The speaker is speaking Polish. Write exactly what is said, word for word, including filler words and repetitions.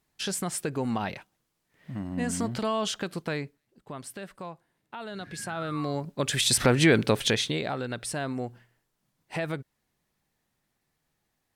szesnastego maja. Hmm. Więc no troszkę tutaj kłamstewko, ale napisałem mu, oczywiście sprawdziłem to wcześniej, ale napisałem mu have a